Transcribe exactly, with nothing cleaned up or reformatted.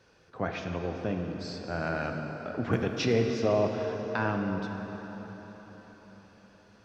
questionable things um, with a jigsaw, and